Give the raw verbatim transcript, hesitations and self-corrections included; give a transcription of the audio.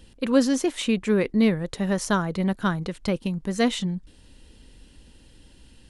It was as if she drew it nearer to her side in a kind of taking possession.